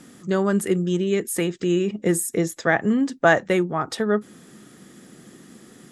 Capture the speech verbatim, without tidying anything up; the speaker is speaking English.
no one's immediate safety is is threatened, but they want to report